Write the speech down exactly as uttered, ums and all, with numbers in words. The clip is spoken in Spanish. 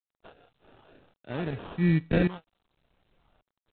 A ver, sí,